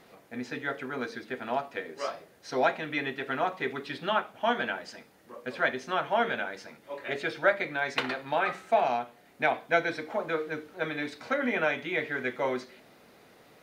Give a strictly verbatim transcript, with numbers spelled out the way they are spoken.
And he said you have to realize there's different octaves. Right. So I can be in a different octave, which is not harmonizing. Right. That's right, it's not harmonizing. Okay. It's just recognizing that my fa, now, now there's a, the, the, I mean, there's clearly an idea here that goes,